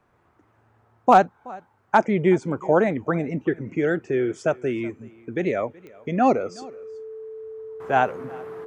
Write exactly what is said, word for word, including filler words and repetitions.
But after you do some recording and you bring it into your computer to set the, the video, you notice that